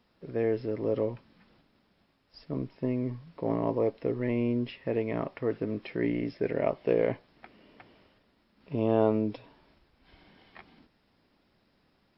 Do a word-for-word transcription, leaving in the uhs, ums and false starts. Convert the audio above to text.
there's a little something going all the way up the range, heading out toward them trees that are out there. And